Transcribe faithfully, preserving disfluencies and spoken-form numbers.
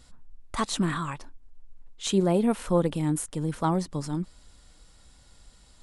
Touch my heart. She laid her foot against Gilliflower's bosom.